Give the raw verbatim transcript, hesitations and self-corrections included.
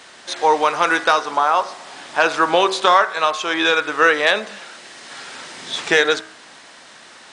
or one hundred thousand miles. Has remote start, and I'll show you that at the very end. Okay, let's